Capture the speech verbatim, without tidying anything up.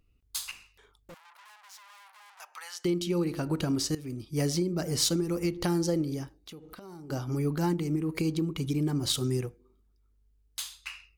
Pulezidenti Yoweri Kaguta Museveni yazimba essomero e Tanzania kyokka nga mu Uganda emiruka egimu tegirina masomero.